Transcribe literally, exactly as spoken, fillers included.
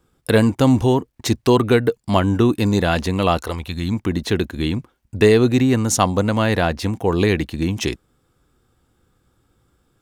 രൺതംഭോർ, ചിത്തോർഗഡ്, മണ്ടു എന്നീ രാജ്യങ്ങൾ ആക്രമിക്കുകയും പിടിച്ചെടുക്കുകയും ദേവഗിരി എന്ന സമ്പന്നമായ രാജ്യം കൊള്ളയടിക്കുകയും ചെയ്തു.